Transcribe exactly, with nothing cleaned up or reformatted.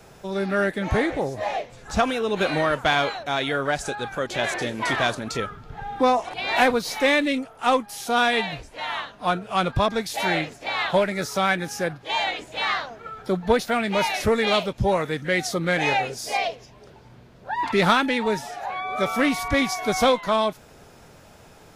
The American people. Tell me a little bit more about uh, your arrest at the protest in two thousand two. Well, I was standing outside on, on a public street holding a sign that said, "The Bush family must truly love the poor. They've made so many of us." Behind me was the free speech, the so-called